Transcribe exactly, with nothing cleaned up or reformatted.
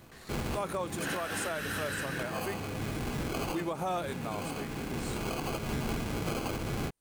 like I was just trying to say the first time there, I think we were hurting last week.